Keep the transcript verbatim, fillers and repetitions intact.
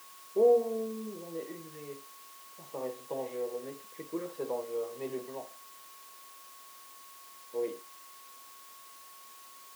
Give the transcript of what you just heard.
Oh, j'en ai une, mais oh, ça va être dangereux. Mais toutes les couleurs, c'est dangereux. Mais le blanc. Oui.